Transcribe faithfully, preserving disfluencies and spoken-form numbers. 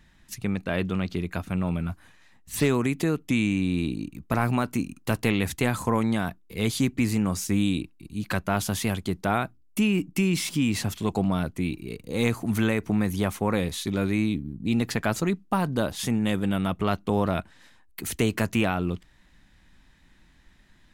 και με τα έντονα καιρικά φαινόμενα. Θεωρείτε ότι πράγματι τα τελευταία χρόνια έχει επιδεινωθεί η κατάσταση αρκετά? Τι, τι ισχύει σε αυτό το κομμάτι? Έχουν, βλέπουμε διαφορές? Δηλαδή είναι ξεκάθαρο ή πάντα συνέβαιναν, απλά τώρα φταίει κάτι άλλο?